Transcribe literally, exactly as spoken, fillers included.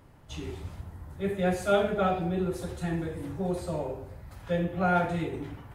If they are sowed about the middle of September in Horsehole, then ploughed in,